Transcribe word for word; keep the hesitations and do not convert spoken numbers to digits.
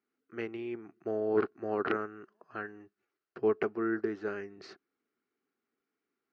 Many more modern and portable designs